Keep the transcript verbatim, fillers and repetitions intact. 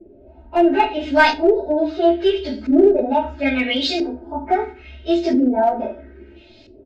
And that is why any initiative to groom the next generation of hawkers is to be lauded.